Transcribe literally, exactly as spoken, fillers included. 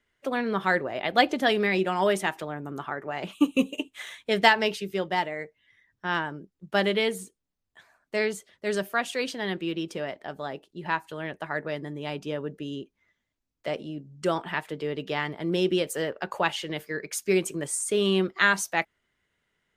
to learn them the hard way. I'd like to tell you, Mary, you don't always have to learn them the hard way if that makes you feel better. Um, but it is, there's, there's a frustration and a beauty to it of like, you have to learn it the hard way. And then the idea would be that you don't have to do it again. And maybe it's a, a question if you're experiencing the same aspect